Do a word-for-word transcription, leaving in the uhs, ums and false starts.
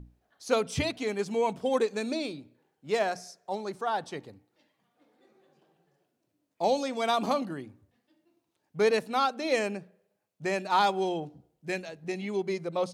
So chicken is more important than me. Yes, only fried chicken. Only when I'm hungry. But if not then, then I will then then you will be the most